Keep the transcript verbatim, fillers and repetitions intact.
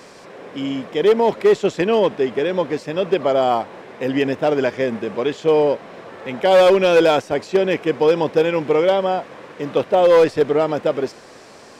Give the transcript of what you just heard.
Y queremos que eso se note, y queremos que se note para el bienestar de la gente. Por eso, en cada una de las acciones que podemos tener un programa, en Tostado ese programa está presente.